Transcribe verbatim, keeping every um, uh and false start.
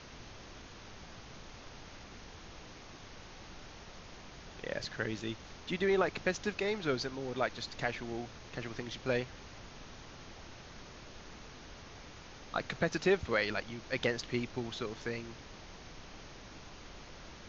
Yeah, it's crazy. Do you do any like competitive games, or is it more like just casual, casual things you play? Like competitive, where you, like you against people, sort of thing.